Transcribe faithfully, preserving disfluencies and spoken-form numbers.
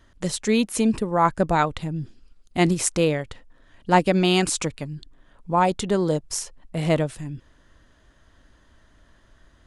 The street seemed to rock about him, and he stared, like a man stricken, white to the lips, ahead of him.